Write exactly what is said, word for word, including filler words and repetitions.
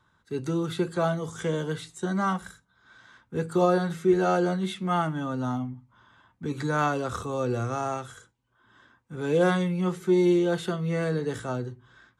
תדעו שכאן הוא חרש צנח, וכל הנפילה לא נשמע מעולם, בגלל החול הרך. ויין יופיע שם ילד אחד,